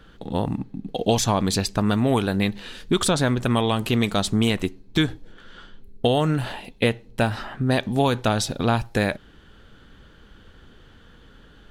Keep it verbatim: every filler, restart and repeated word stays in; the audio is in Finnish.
osaamisestamme muille, niin yksi asia, mitä me ollaan Kimin kanssa mietitty, on, että me voitaisiin lähteä